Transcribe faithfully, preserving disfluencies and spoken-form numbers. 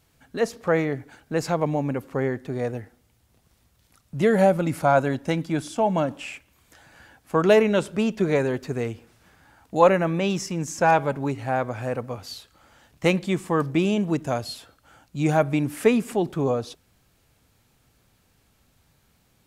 Let's pray. Let's have a moment of prayer together. Dear Heavenly Father, thank you so much for letting us be together today. What an amazing Sabbath we have ahead of us. Thank you for being with us. You have been faithful to us.